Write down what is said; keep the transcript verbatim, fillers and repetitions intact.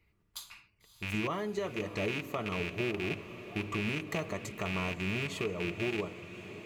Viwanja vya Taifa na Uhuru hutumika katika maadhimisho ya uhuru wa